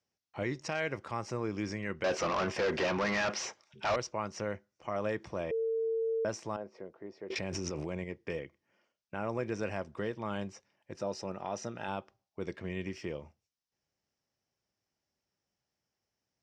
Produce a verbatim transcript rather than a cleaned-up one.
Are you tired of constantly losing your bets on unfair gambling apps? Our sponsor, Parlay Play, best lines to increase your chances of winning it big. Not only does it have great lines, it's also an awesome app with a community feel.